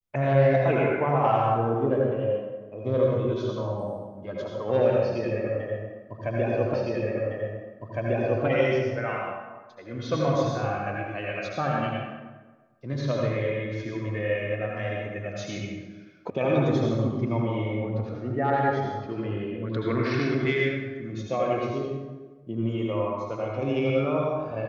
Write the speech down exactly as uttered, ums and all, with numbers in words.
Eh, allora, qua devo dire che è vero che io sono un viaggiatore, sì, è vero che ho cambiato, pa- ho cambiato paese, però cioè, io mi sono mosso da- dall'Italia alla Spagna, che ne so dei, dei fiumi de- dell'America e della Cina. Chiaramente sono tutti nomi molto familiari, sono fiumi molto conosciuti, fiumi storici, il Nilo sto neanche a dirlo,